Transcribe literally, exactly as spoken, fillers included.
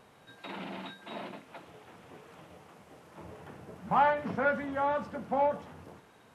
Fine thirty yards to port.